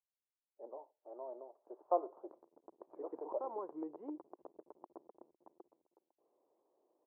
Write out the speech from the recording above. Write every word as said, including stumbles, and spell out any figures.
Et non, et non, et non, c'est ça le truc. Et c'est pour ça, moi, je me dis,